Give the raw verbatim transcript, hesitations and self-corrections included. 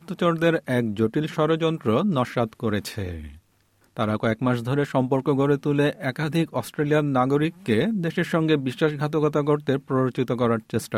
গুপ্তচরদের এক জটিল ষড়যন্ত্র নস্যাৎ করেছে। তারা কয়েক মাস ধরে সম্পর্ক গড়ে তুলে একাধিক অস্ট্রেলিয়ান নাগরিককে দেশের সঙ্গে বিশ্বাসঘাতকতা করতে প্ররোচিত করার চেষ্টা